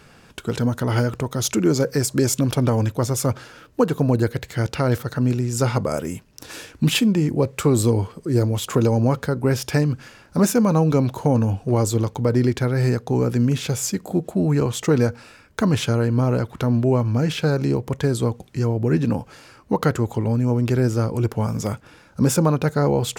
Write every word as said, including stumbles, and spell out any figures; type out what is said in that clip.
Tukiletea makala haya kutoka studio za S B S na mtandaoni kwa sasa, moja kwa moja katika taarifa kamili za habari. Mshindi wa tuzo ya Australia wa mwaka Grace Tame amesema anaunga mkono wazo la kubadili tarehe ya kuadhimisha siku kuu ya Australia kama ishara imara ya kutambua maisha yaliyopotezwa ya Aboriginal wakati wa koloni wa Uingereza ulipoanza. Amesema anataka wa